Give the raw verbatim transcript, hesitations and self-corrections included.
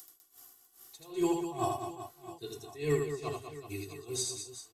Tell your heart that there is justice.